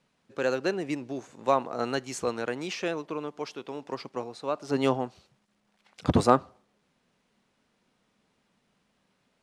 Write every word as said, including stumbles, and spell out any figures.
Порядок денний, він був вам надісланий раніше електронною поштою, тому прошу проголосувати за нього. Хто за?